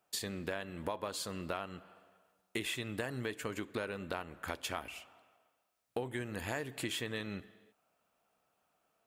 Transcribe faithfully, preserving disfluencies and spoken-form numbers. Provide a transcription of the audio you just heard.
annesinden, babasından, eşinden ve çocuklarından kaçar. O gün her kişinin